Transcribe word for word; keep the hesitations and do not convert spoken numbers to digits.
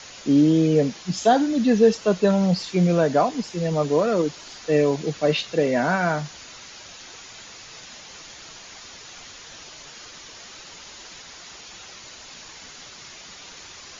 E sabe me dizer se tá tendo uns filmes legais no cinema agora? Ou, é, ou, ou vai estrear?